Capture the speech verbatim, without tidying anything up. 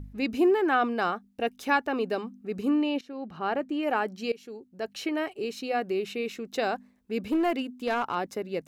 विभिन्ननाम्ना प्रख्यातमिदं विभिन्नेषु भारतीयराज्येषु दक्षिण एशियादेशेषु च विभिन्नरीत्या आचर्यते।